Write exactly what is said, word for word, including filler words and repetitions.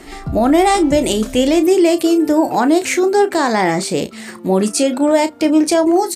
মনে রাখবেন এই তেলে দিলে কিন্তু অনেক সুন্দর কালার আসে। মরিচের গুঁড়ো এক টেবিল চামচ,